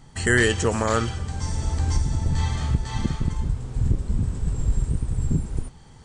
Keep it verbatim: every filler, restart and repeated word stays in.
Period, Jomon.